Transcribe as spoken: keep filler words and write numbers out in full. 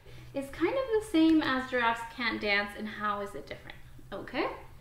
is kind of the same as Giraffes Can't Dance, and how is it different? Okay,